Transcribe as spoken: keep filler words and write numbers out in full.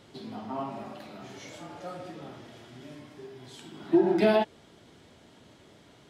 Una mamma, ci sono tanti mamma, niente, nessuno.